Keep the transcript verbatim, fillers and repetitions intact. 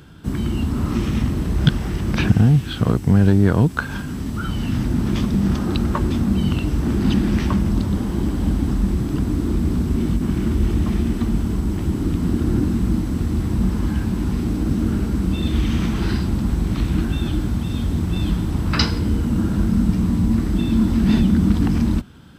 Okay, zo heb ik midden hier ook.